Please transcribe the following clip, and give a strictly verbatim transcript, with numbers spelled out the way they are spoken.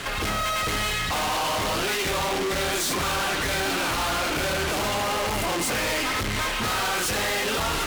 Alle jongens maken haar het hoofd van streek, maar zij lacht